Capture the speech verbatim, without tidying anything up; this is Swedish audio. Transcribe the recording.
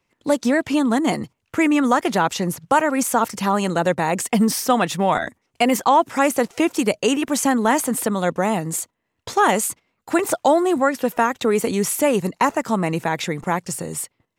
Like European linen, premium luggage options, buttery soft Italian leather bags, and so much more. And is all priced at fifty to eighty percent less than similar brands. Plus, Quince only works with factories that use safe and ethical manufacturing practices.